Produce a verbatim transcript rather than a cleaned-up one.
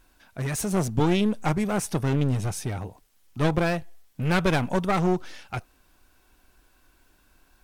A ja sa zas bojím, aby vás to veľmi nezasiahlo. Dobre, naberám odvahu a